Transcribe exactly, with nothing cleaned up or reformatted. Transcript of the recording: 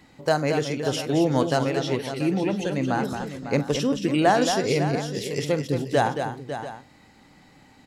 אותם אלה שהתקשרו, מאותם אלה שהחכימו, לא משנה מה, הם פשוט בגלל שיש להם תעודה.